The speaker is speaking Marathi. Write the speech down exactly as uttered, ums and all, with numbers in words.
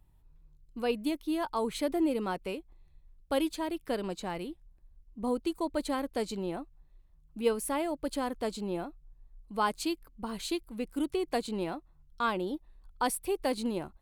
वैद्यकीय औषधनिर्माते, परिचारिक कर्मचारी, भौतिकोपचारतज्ज्ञ, व्यवसायोपचारतज्ज्ञ, वाचिक भाषिक विकृतीतज्ज्ञ आणि अस्थितज्ज्ञ